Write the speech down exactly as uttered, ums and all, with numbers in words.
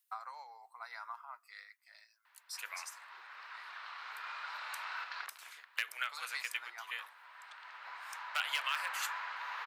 con la Yamaha che, che, che va. Beh, una cosa, cosa che devo Yamaha? dire... Ma Yamaha